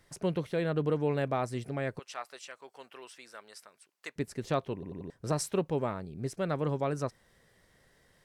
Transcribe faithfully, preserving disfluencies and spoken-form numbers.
aspoň to chtěli na dobrovolné bázi, že to mají jako částečně jako kontrolu svých zaměstnanců. Typicky třeba to zastropování. My jsme navrhovali za